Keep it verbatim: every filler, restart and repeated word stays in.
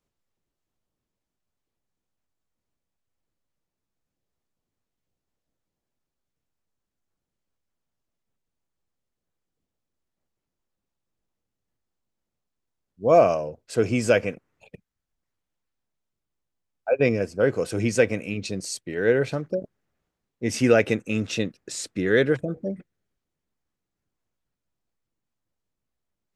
Whoa. So he's like an, I think that's very cool. So he's like an ancient spirit or something? Is he like an ancient spirit or something?